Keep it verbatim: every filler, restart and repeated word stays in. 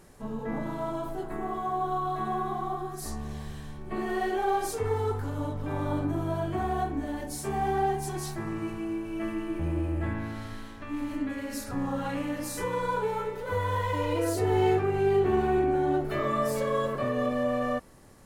Oh, of the cross, let us look upon the Lamb that sets us free. In this quiet, solemn place, may we learn the cost of grace.